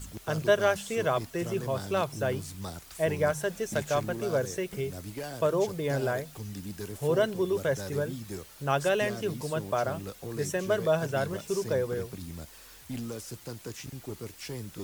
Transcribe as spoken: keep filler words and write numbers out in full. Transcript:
अंतर्राष्ट्रीय राब्ते जी हौसला अफ़ज़ाई ऐं रियासत जे सक़ाफ़ती वरिसे खे फ़रोग़ ॾियण लाइ होरन बुलू फेस्टिवल नागालैंड जी हुकूमत पारां डिसेंबर ॿ हज़ार में शुरू कयो वियो।